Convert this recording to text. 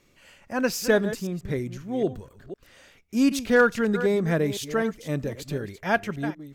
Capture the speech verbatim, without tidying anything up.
and a seventeen-page rulebook. Each character in the game had a strength and dexterity attribute,